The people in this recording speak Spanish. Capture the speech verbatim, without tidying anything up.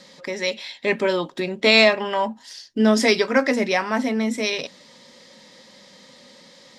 que es de el producto interno. No sé, yo creo que sería más en ese